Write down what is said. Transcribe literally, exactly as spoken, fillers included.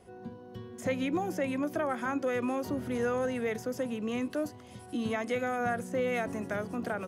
Seguimos, seguimos trabajando, hemos sufrido diversos seguimientos y han llegado a darse atentados contra nosotros.